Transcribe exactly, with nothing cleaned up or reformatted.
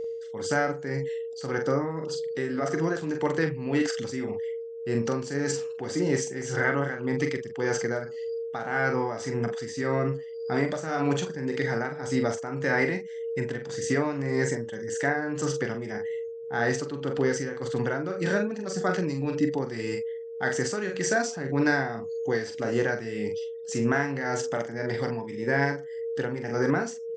esforzarte. Sobre todo, el básquetbol es un deporte muy explosivo. Entonces, pues sí, es, es raro realmente que te puedas quedar parado, así en una posición. A mí me pasaba mucho que tenía que jalar así bastante aire entre posiciones, entre descansos, pero mira, a esto tú te puedes ir acostumbrando y realmente no hace falta ningún tipo de accesorio, quizás alguna pues playera de sin mangas para tener mejor movilidad, pero mira, lo demás